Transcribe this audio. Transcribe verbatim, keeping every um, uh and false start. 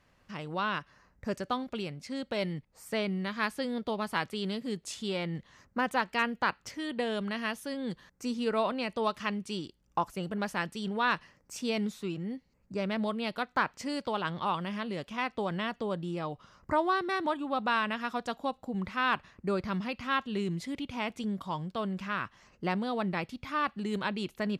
ใครว่าเธอจะต้องเปลี่ยนชื่อเป็นเซนนะคะซึ่งตัวภาษาจีนก็คือเชียนมาจากการตัดชื่อเดิมนะคะซึ่งจิฮิโร่เนี่ยตัวคันจิออกเสียงเป็นภาษาจีนว่าเชียนซุนยายแม่มดเนี่ยก็ตัดชื่อตัวหลังออกนะคะเหลือแค่ตัวหน้าตัวเดียวเพราะว่าแม่มดยูบาบานะคะเขาจะควบคุมทาสโดยทำให้ทาสลืมชื่อที่แท้จริงของตนค่ะและเมื่อวันใดที่ทาสลืมอดีตสนิท